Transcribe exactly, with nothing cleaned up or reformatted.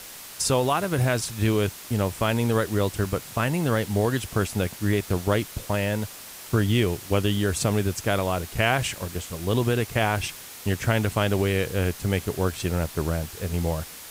So a lot of it has to do with, you know, finding the right realtor, but finding the right mortgage person that can create the right plan for you, whether you're somebody that's got a lot of cash or just a little bit of cash, and you're trying to find a way uh, to make it work so you don't have to rent anymore.